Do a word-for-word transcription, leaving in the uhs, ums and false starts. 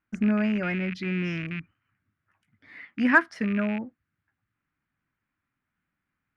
Does knowing your energy mean? You have to know